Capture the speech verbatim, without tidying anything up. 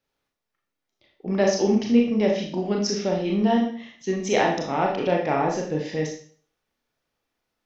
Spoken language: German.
Um das Umknicken der Figuren zu verhindern, sind sie an Draht oder Gaze befestigt.